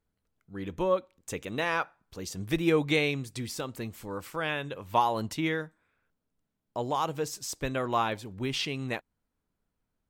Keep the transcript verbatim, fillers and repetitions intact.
Read a book, take a nap, play some video games, do something for a friend, volunteer. A lot of us spend our lives wishing that